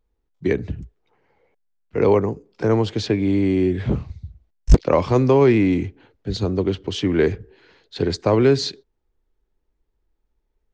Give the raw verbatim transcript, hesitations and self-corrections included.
bien. Pero bueno, tenemos que seguir trabajando y pensando que es posible ser estables